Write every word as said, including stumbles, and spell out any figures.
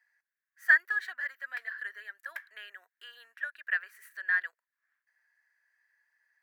సంతోషభరితమైన హృదయంతో నేను ఈ ఇంట్లోకి ప్రవేశిస్తున్నాను.